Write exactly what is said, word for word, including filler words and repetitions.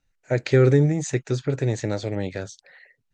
¿A qué orden de insectos pertenecen las hormigas?